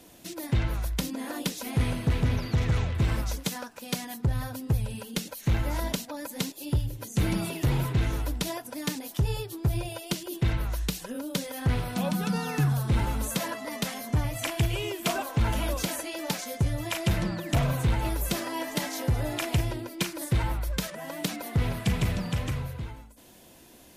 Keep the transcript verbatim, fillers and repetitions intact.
Now you changed. Got you talking about me. That wasn't easy. But God's gonna keep me through it all. Stop the backbiting. Can't you see what you're doing? It's a life that you're ruining right now.